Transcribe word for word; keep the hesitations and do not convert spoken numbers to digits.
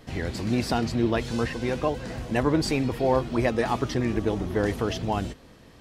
Here, it's Nissan's new light commercial vehicle. Never been seen before. We had the opportunity to build the very first one.